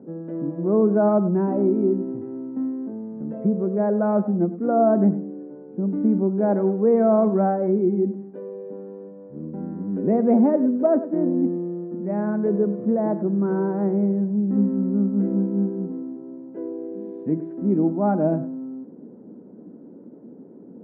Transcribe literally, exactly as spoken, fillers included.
rose all night. Some people got lost in the flood. Some people got away all right. Levee has busted down to the Plaquemines. Six feet of water